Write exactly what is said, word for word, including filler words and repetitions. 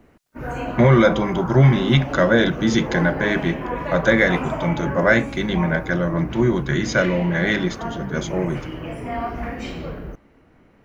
Mulle tundub Rumi ikka veel pisikene beebi, aga tegelikult on ta juba väike inimene, kellel on tujud ja iseloom ja eelistused ja soovid.